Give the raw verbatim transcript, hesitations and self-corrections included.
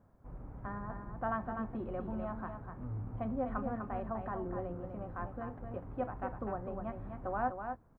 ตารางสถิติอะไรพวกนี้ค่ะแทนที่จะทำให้มันไปเท่ากันหรืออะไรอย่างนี้ใช่ไหมคะเพื่อเปรียบเทียบอัตราส่วนอะไรเงี้ยแต่ว่า